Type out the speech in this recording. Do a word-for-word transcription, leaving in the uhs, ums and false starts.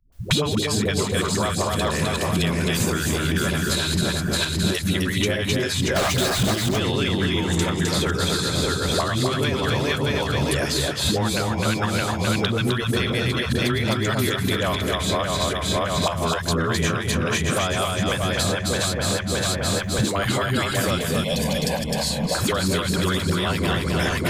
If you reject this job, you will leave from your service. Are you available? Yes. Or no, no, no, no, no. Delivery payment, three hundred fifty dollars. Offer expiration, five minutes. My heart beats. Threatening to bring the line.